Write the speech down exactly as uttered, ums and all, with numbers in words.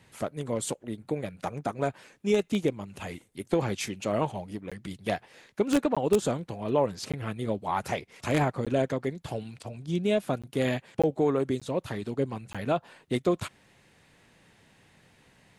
罰呢個熟練工人等等咧，呢一啲嘅問題亦都係存在喺行業裏邊嘅。咁所以今日我都想同阿 Lawrence 傾下呢個話題，睇下佢咧究竟同唔同意呢一份嘅報告裏邊所提到嘅問題啦，亦都